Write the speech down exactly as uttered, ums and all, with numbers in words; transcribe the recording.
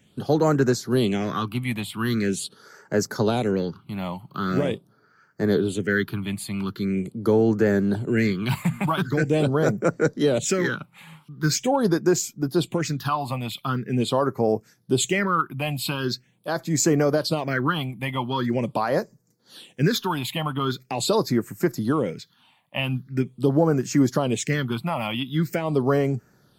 hold on to this ring. I'll, I'll give you this ring as as collateral, you know. Uh, right. And it was a very convincing looking golden ring. Right, golden ring. Yeah. So yeah. the story that this that this person tells on this on in this article, the scammer then says, after you say, no, that's not my ring, they go, well, you want to buy it? In this story, the scammer goes, I'll sell it to you for fifty euros. And the, the woman that she was trying to scam goes, no, no, you, you found the ring.